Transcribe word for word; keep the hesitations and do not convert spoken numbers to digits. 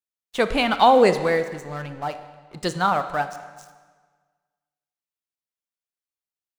Chopin always wears his learning lightly. It does not oppress us.